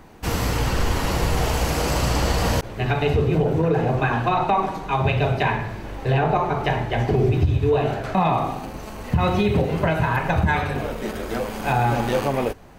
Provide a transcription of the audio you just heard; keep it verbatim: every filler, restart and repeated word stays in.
นะครับในส่วนที่หกรั่วไหลออกมาก็ต้องเอาไปกำจัดแล้วต้องกำจัดอย่างถูกวิธีด้วยก็เท่าที่ผมประสานกับทางเดี๋ยวเข้ามาเลย